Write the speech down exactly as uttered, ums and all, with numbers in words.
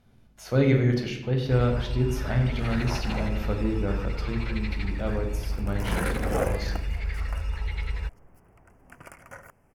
Zwei gewählte Sprecher, stets ein Journalist und ein Verleger, vertreten die Arbeitsgemeinschaft im Haus.